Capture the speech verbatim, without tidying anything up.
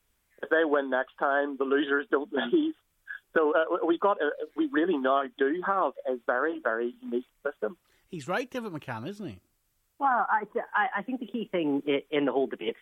if they win next time, the losers don't leave. So uh, we've got, a, we really now do have a very, very unique system. He's right, David McCann, isn't he? Well, I, I think the key thing in the whole debate